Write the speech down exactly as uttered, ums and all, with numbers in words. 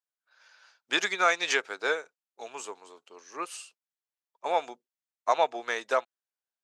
Bir gün aynı cephede omuz omuza dururuz ama bu ama bu meydan